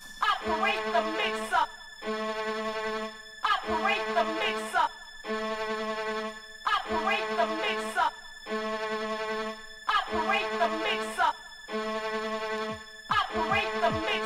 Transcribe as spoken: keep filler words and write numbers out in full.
Operate the mixer. Operate the mixer. Operate the mixer. Operate the mixer. Operate the mixer.